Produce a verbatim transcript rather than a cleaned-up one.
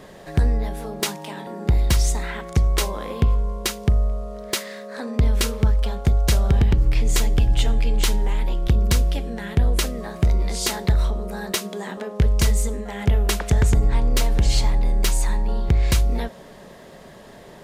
I'll never walk out unless I have to, boy. I'll never walk out the door, cause I get drunk and dramatic, and you get mad over nothing. I shout a whole lot of blabber, but doesn't matter, it doesn't. I never shatter this, honey. Never.